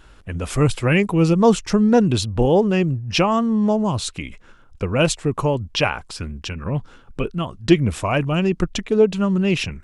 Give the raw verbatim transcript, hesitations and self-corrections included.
In the first rank was a most tremendous bull named John Moloski. The rest were called Jacks in general, but not dignified by any particular denomination.